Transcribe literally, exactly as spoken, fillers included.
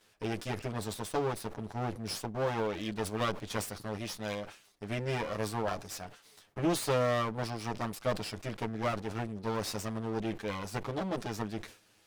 які активно застосовуються, конкурують між собою і дозволяють під час технологічної війни розвиватися. Плюс, можу вже там сказати, що кілька мільярдів гривень вдалося за минулий рік зекономити завдяки